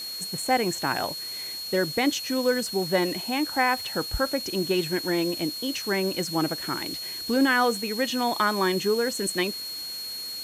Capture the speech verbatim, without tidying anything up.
is the setting style. Their bench jewelers will then handcraft her perfect engagement ring, and each ring is one of a kind. Blue Nile is the original online jeweler since nineteen